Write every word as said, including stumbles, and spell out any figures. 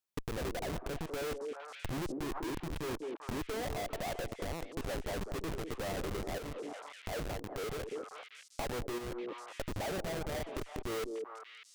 Aber so, meine Meinung nach,